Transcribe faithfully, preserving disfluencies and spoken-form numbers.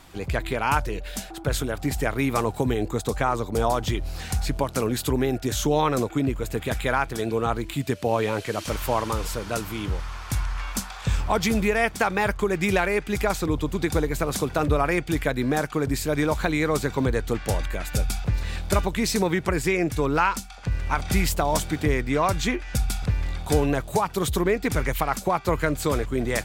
le chiacchierate, spesso gli artisti arrivano, come in questo caso, come oggi, si portano gli strumenti e suonano, quindi queste chiacchierate vengono arricchite poi anche da performance dal vivo. Oggi in diretta, mercoledì La Replica. Saluto tutti quelli che stanno ascoltando La Replica di mercoledì sera di Local Heroes e come detto il podcast. Tra pochissimo vi presento la artista ospite di oggi con quattro strumenti, perché farà quattro canzoni, quindi è